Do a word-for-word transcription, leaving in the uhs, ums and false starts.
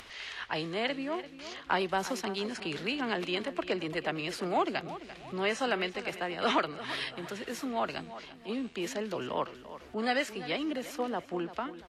Hay nervio, hay vasos sanguíneos que irrigan al diente porque el diente también es un órgano, no es solamente que está de adorno, entonces es un órgano y empieza el dolor. Una vez que ya ingresó la pulpa,